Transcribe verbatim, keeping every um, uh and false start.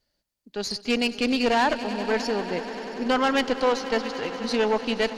Entonces tienen que migrar o moverse donde, y normalmente todos, si te has visto, inclusive Walking Dead,